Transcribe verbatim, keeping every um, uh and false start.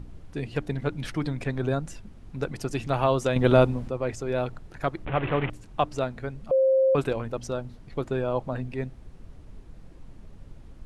ich habe den halt im Studium kennengelernt und hat mich zu sich nach Hause eingeladen und da war ich so, ja, habe ich, hab ich auch nicht absagen können. Aber ich wollte auch nicht absagen. Ich wollte ja auch mal hingehen.